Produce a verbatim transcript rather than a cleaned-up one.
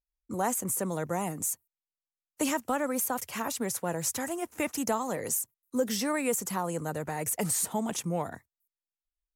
less than similar brands. They have buttery soft cashmere sweaters starting at fifty dollars, luxurious Italian leather bags, and so much more.